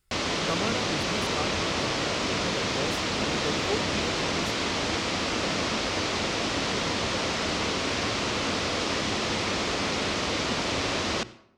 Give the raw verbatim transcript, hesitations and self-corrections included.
તમારા બિઝનેસ કાર્ડમાં તમારા ઈમેલ એડ્રેસ અને ટેલિફોન નંબર છે.